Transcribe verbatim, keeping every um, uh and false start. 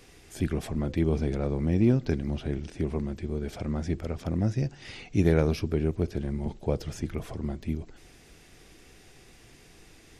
ciclos formativos de grado medio, tenemos el ciclo formativo de farmacia y parafarmacia, y de grado superior pues tenemos cuatro ciclos formativos.